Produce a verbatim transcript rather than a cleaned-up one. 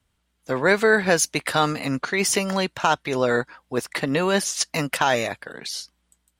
The river has become increasingly popular with canoeists and kayakers.